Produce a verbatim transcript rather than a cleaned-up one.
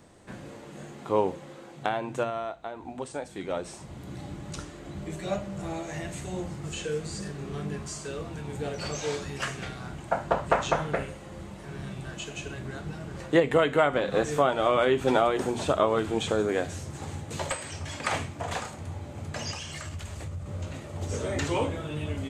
Cool. And, uh, and what's next for you guys? We've got uh, a handful of shows in London still, and then we've got a couple in, uh, in Germany. And then uh, should, should I grab that? Or? Yeah, go grab it. It's fine. I'll even I'll even sh I'll even show the guests. Very cool.